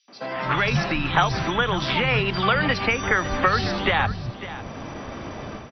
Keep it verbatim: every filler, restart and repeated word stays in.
Gracie helps little Jade learn to take her first step.